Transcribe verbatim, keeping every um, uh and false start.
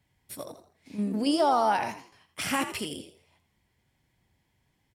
Mm. We are happy